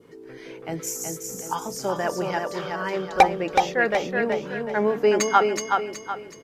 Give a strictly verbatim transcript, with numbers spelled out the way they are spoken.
And, and also that we have time to make sure that you are moving up, up, up.